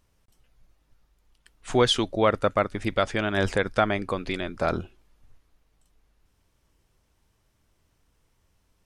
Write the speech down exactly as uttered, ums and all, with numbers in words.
Fue su cuarta participación en el certamen continental.